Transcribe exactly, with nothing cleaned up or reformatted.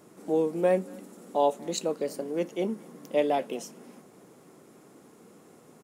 movement of dislocation within a lattice.